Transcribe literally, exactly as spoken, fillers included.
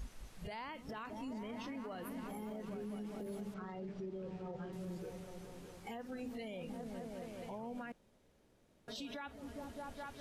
That documentary was everything I didn't know I needed. Everything. Oh my. She dropped, dropped, dropped, dropped.